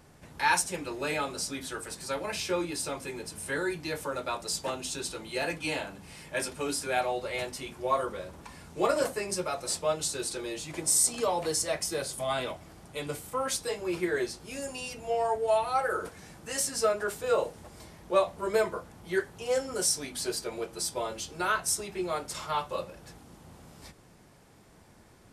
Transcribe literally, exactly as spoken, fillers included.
asked him to lay on the sleep surface because I want to show you something that's very different about the sponge system yet again, as opposed to that old antique waterbed. One of the things about the sponge system is you can see all this excess vinyl. And the first thing we hear is, you need more water. This is underfilled. Well, remember, you're in the sleep system with the sponge, not sleeping on top of it.